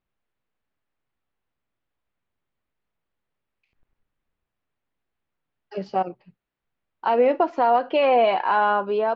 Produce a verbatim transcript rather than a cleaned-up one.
Exacto. A mí me pasaba que había